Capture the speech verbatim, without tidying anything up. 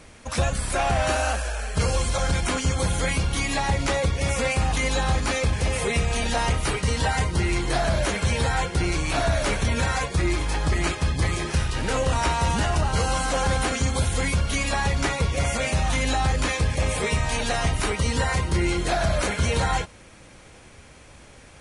Closer, no one's gonna do you a freaky like me, freaky like me, freaky like, freaky like me, freaky like me, freaky like me, me, me. No one, no one's gonna do you a freaky like me, freaky like me, freaky like, freaky like me, freaky like.